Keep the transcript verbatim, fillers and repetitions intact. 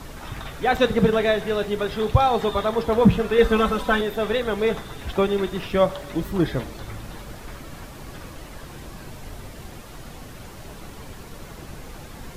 Я все-таки предлагаю сделать небольшую паузу, потому что, в общем-то, если у нас останется время, мы что-нибудь еще услышим.